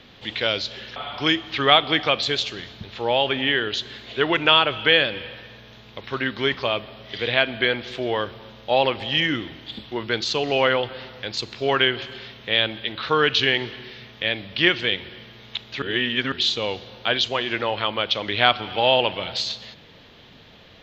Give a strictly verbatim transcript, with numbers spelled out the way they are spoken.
Because Glee, throughout Glee Club's history, and for all the years, there would not have been a Purdue Glee Club if it hadn't been for all of you who have been so loyal and supportive and encouraging and giving through either. So I just want you to know how much, on behalf of all of us,